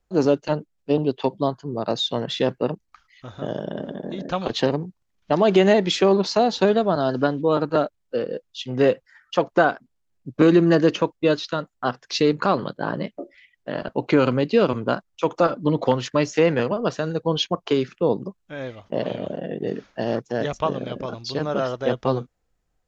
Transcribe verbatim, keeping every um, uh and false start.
Zaten benim de toplantım var, az sonra şey yaparım. Ee, Aha. İyi, tamam. Kaçarım. Ama gene bir şey olursa söyle bana. Hani ben bu arada e, şimdi çok da bölümle de çok bir açıdan artık şeyim kalmadı. Hani e, okuyorum ediyorum da çok da bunu konuşmayı sevmiyorum ama seninle konuşmak keyifli oldu. Eyvah, E, eyvah. Evet, evet, Yapalım, e, yapalım. şey Bunları yaparız, arada yapalım. yapalım.